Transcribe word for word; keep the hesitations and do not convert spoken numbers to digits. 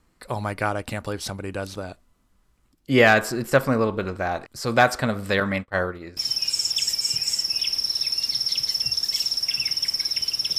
oh my God, I can't believe somebody does that. Yeah, it's it's definitely a little bit of that. So that's kind of their main priorities.